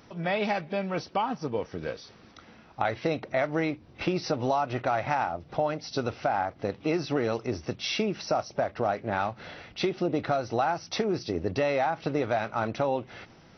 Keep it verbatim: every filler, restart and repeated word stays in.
may have been responsible for this? I think every piece of logic I have points to the fact that Israel is the chief suspect right now, chiefly because last Tuesday, the day after the event, I'm told